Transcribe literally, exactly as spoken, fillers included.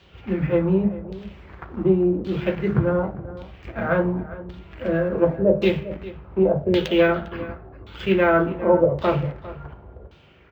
ابن عثيمين ليحدثنا عن رحلته في أفريقيا خلال ربع قرن.